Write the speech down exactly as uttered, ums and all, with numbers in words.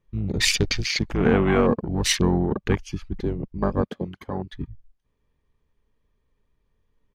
Statistical Area Washoe deckt sich mit dem Marathon County.